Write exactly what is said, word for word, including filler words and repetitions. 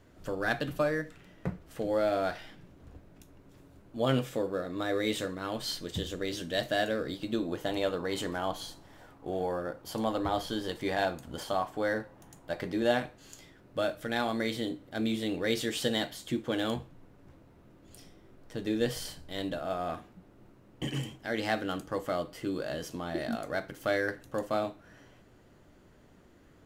for rapid fire, for uh, one for my Razer mouse, which is a Razer Death Adder, or you can do it with any other Razer mouse or some other mouses if you have the software that could do that. But for now, I'm using I'm using Razer Synapse two point oh to do this, and uh, I already have it on profile two as my uh, rapid fire profile.